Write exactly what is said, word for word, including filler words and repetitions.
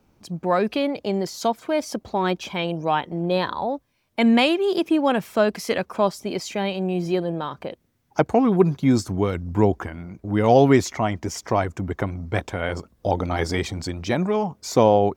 It's broken in the software supply chain right now, and maybe if you want to focus it across the Australian and New Zealand market? I probably wouldn't use the word broken. We're always trying to strive to become better as organizations in general. So